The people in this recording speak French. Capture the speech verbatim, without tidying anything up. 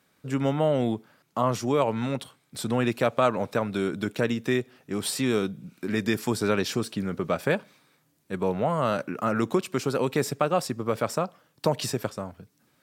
Du moment où un joueur montre ce dont il est capable en termes de, de qualité et aussi euh, les défauts, c'est-à-dire les choses qu'il ne peut pas faire, et ben au moins un, un, le coach peut choisir, ok, c'est pas grave s'il peut pas faire ça, tant qu'il sait faire ça en fait.